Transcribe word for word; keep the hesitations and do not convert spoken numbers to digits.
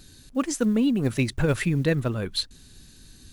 What is the meaning of these perfumed envelopes?